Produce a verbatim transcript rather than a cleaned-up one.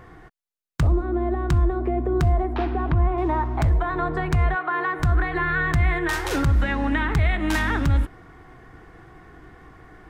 Tómame la mano que tú eres cosa buena. Esta noche quiero bailar sobre la arena. No sé una ajena. No sé...